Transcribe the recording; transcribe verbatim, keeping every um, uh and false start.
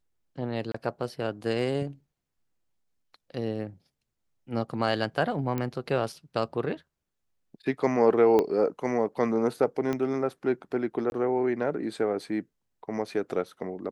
tener la capacidad de, eh, no, como adelantar a un momento que va, a s- va a ocurrir. Sí, como, rebo- ah, como cuando uno está poniéndolo en las ple- películas rebobinar y se va así como hacia atrás, como la